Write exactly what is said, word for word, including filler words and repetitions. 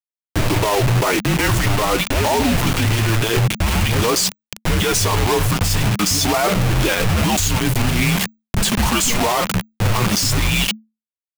about like everybody all over the internet, including us. Yes, I'm referencing the slap that Will Smith gave to Chris Rock on the stage